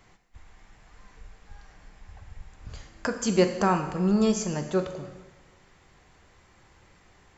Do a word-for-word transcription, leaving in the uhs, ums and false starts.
как тебя там поменяйся на тетку